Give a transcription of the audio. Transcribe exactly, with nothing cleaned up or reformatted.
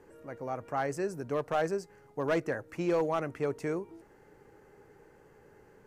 like a lot of prizes, the door prizes, were right there, P O one and P O two.